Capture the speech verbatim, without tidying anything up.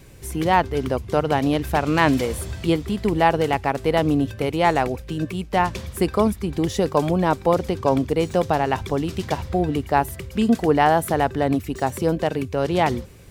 del doctor Daniel Fernández y el titular de la cartera ministerial, Agustín Tita, se constituye como un aporte concreto para las políticas públicas vinculadas a la planificación territorial,